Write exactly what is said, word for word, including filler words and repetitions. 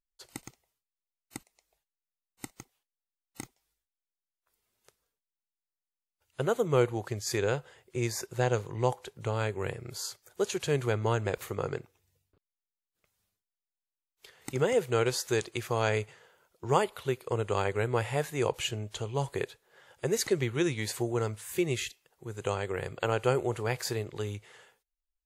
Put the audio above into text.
Another mode we'll consider is that of locked diagrams. Let's return to our mind map for a moment. You may have noticed that if I right-click on a diagram, I have the option to lock it. And this can be really useful when I'm finished with the diagram and I don't want to accidentally